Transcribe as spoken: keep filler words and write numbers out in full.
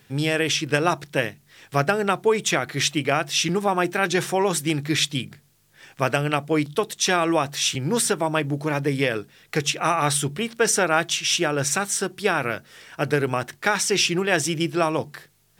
miere și de lapte. Va da înapoi ce a câștigat și nu va mai trage folos din câștig. Va da înapoi tot ce a luat și nu se va mai bucura de el, căci a asuprit pe săraci și a lăsat să piară, a dărâmat case și nu le-a zidit la loc.